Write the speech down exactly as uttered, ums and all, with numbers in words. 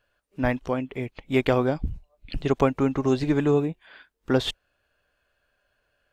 nine point eight, ये क्या हो गया, जीरो पॉइंट टू इंटू रोजी की वैल्यू होगी प्लस